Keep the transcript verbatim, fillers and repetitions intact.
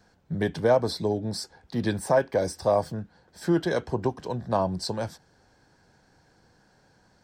Mit Werbeslogans, die den Zeitgeist trafen, führte er Produkt und Namen zum Erfolg.